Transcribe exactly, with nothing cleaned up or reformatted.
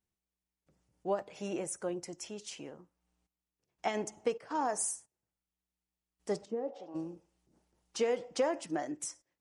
what he is going to teach you. And because the judging, ju- judgment